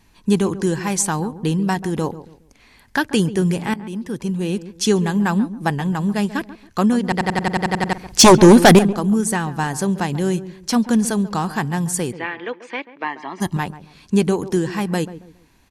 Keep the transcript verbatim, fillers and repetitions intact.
nhiệt độ từ hai mươi sáu đến ba mươi tư độ. Các tỉnh từ Nghệ An đến Thừa Thiên Huế, chiều nắng nóng và nắng nóng gay gắt, có nơi đặc, đặc, đặc, đặc, đặc, đặc, đặc. Chiều tối và đêm có mưa rào và dông vài nơi, trong cơn dông có khả năng xảy ra lốc sét và gió giật mạnh, nhiệt độ từ hai mươi bảy